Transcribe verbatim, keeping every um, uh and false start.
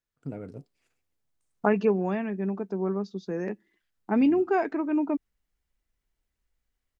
la verdad. Ay, qué bueno y que nunca te vuelva a suceder. A mí nunca, creo que nunca